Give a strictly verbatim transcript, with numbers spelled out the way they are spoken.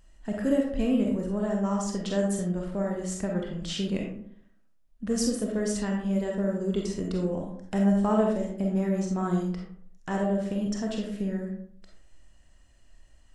I could have paid it with what I lost to Judson before I discovered him cheating. This was the first time he had ever alluded to the duel, and the thought of it in Mary's mind added a faint touch of fear.